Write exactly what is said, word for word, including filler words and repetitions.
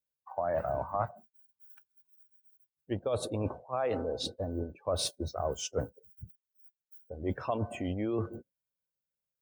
quiet our heart. Because in quietness and in trust is our strength. When we come to you